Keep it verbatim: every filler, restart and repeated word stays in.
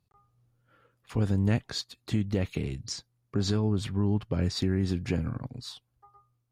For the next two decades, Brazil was ruled by a series of generals.